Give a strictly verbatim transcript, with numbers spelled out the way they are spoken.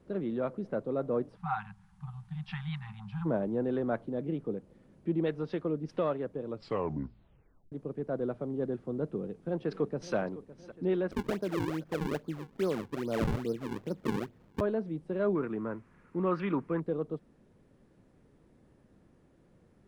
Treviglio ha acquistato la Deutz Fahr, produttrice leader in Germania nelle macchine agricole. Più di mezzo secolo di storia per la Salve. Di proprietà della famiglia del fondatore, Francesco Cassani. Nel settantadue inizia l'acquisizione, prima la Lamborghini Trattori, poi la Svizzera Hurlimann, uno sviluppo interrotto